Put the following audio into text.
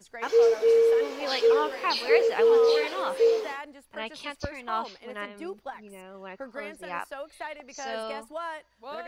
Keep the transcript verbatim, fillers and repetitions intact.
Great photo. I'll be like, oh crap, where is it? I want to turn it off. And, and I can't turn it off when I'm, you know, when I close the app. So, guess what?